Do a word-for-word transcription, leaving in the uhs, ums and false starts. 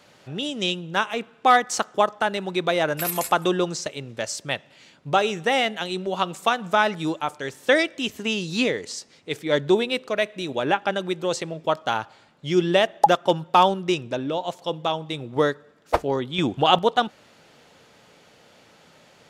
Meaning na ay part sa kwarta nimo gibayaran na mapadulong sa investment. By then, ang imuhang fund value after thirty-three years, if you are doing it correctly, wala ka nag-withdraw sa imong kwarta, you let the compounding, the law of compounding work for you. Moabot ang